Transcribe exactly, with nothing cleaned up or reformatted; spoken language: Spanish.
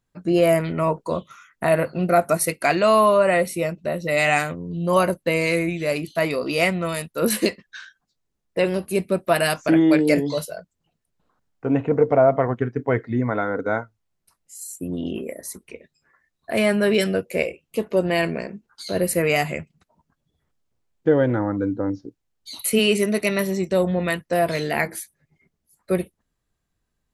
bien loco. A ver, un rato hace calor, al siguiente hace gran norte y de ahí está lloviendo, entonces tengo que ir preparada para cualquier Sí, cosa. tenés que ir preparada para cualquier tipo de clima, la verdad. Sí, así que ahí ando viendo qué, qué ponerme para ese viaje. Qué buena onda entonces. Sí, siento que necesito un momento de relax, porque